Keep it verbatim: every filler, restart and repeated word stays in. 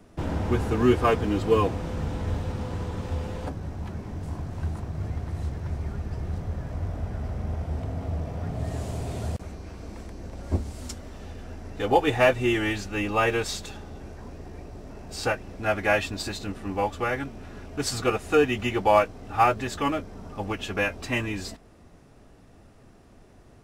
with the roof open as well. Okay, what we have here is the latest sat navigation system from Volkswagen. This has got a thirty gigabyte hard disk on it, of which about ten is